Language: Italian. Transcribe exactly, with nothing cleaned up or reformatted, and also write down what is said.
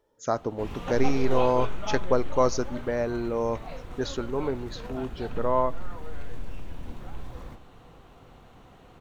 Stato molto carino, c'è qualcosa di bello, adesso il nome mi sfugge però